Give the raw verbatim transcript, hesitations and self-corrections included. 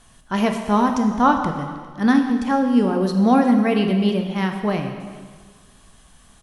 I have thought and thought of it, and I can tell you I was more than ready to meet him halfway.